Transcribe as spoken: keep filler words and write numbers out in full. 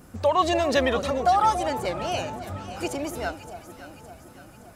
떨어지는 재미로 타고 떨어지는 재미? 그게 재밌으면